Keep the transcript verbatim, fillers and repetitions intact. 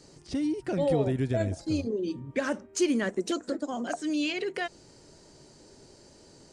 ちゃいい環境でいるじゃないですか。チームにがっちりなって、ちょっとトーマス見えるか